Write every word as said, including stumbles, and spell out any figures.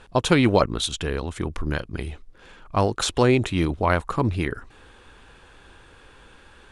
I'll tell you what, Missus Dale, if you'll permit me. I'll explain to you why I've come here.